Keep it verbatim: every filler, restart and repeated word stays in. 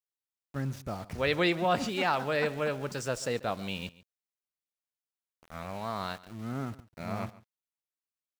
We're in stock. Wait, wait, what? Yeah, what, what, what does that say about me? Not a lot. Uh, uh.